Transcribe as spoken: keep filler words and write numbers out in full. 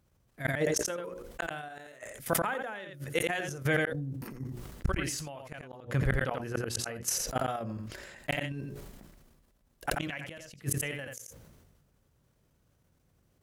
All right, so uh, for iDive, it has a very pretty small catalog compared to all these other sites, um, and I mean, I guess you could say that's